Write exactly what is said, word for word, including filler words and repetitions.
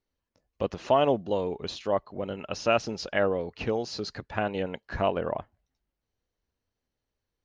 But the final blow is struck when an assassin's arrow kills his companion Kalira.